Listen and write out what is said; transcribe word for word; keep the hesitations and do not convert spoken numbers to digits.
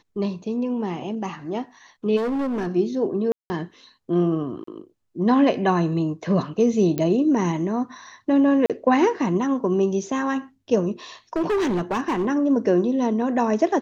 Này, thế nhưng mà em bảo nhá, nếu như mà ví dụ như là ừm, nó lại đòi mình thưởng cái gì đấy mà nó nó nó lại quá khả năng của mình thì sao anh? Kiểu như cũng không hẳn là quá khả năng nhưng mà, kiểu như là, nó đòi rất là